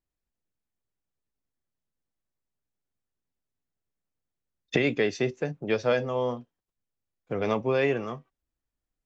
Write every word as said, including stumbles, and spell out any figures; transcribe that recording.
Sí, ¿qué hiciste? Yo, sabes, no, creo que no pude ir, ¿no?